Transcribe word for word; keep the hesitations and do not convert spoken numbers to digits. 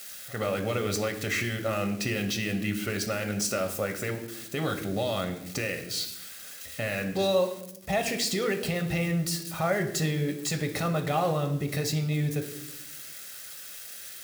about like what it was like to shoot on T N G and Deep Space Nine and stuff. Like they they worked long days. And well, Patrick Stewart campaigned hard to to become a Gollum because he knew that